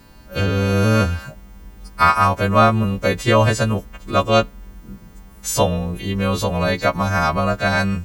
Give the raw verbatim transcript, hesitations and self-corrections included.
เอออ่าเอาเป็นว่ามึงไปเที่ยวให้สนุกแล้วก็ส่งอีเมลส่งอะไรกลับมาหาบ้างละกัน